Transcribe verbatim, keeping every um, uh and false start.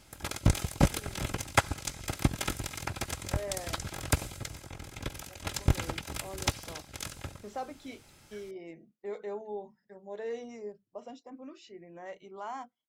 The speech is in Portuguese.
Olha só. Você sabe que, que eu, eu, eu morei bastante tempo no Chile, né? E lá